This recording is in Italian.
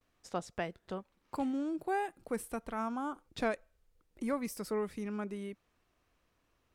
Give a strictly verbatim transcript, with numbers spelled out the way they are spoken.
questo aspetto. Comunque questa trama, cioè io ho visto solo il film di